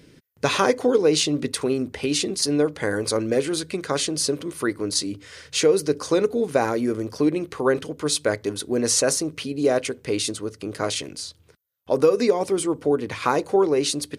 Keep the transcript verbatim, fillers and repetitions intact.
The high correlation between patients and their parents on measures of concussion symptom frequency shows the clinical value of including parental perspectives when assessing pediatric patients with concussions. Although the authors reported high correlations